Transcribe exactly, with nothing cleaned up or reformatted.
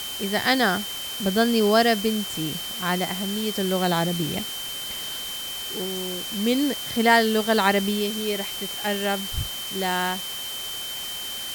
إذا أنا بضلني ورا بنتي على أهمية اللغة العربية، ومن خلال اللغة العربية هي رح تتقرب